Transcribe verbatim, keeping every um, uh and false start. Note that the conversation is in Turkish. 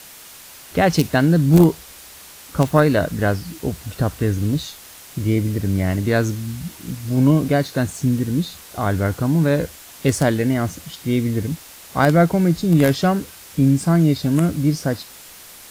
Gerçekten de bu kafayla biraz o kitapta yazılmış diyebilirim yani. Biraz bunu gerçekten sindirmiş Albert Camus ve eserlerine yansıtmış diyebilirim. Albert Camus için yaşam, insan yaşamı bir saç